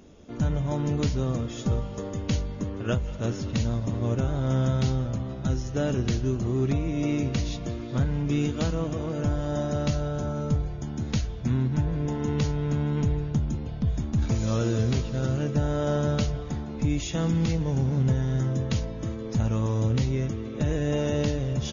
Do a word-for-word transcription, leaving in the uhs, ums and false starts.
تنهام گذاشت رفت از کنارم، از درد دوریش من بیقرارم. خیال میکردم پیشم میمونه ترانه عشق